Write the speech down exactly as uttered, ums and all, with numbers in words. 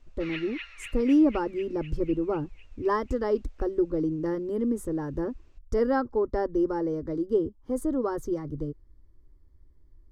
ಪಟ್ಟಣವು ಸ್ಥಳೀಯವಾಗಿ ಲಭ್ಯವಿರುವ ಲ್ಯಾಟರೈಟ್ ಕಲ್ಲುಗಳಿಂದ ನಿರ್ಮಿಸಲಾದ ಟೆರ್ರಾಕೋಟಾ ದೇವಾಲಯಗಳಿಗೆ ಹೆಸರುವಾಸಿಯಾಗಿದೆ.